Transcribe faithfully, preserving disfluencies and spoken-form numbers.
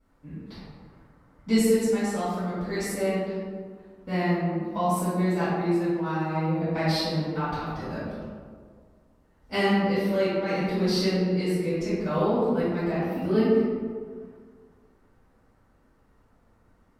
distance myself from a person, then also there's that reason why I should not talk to them. And if like my intuition is good to go, like my gut feeling,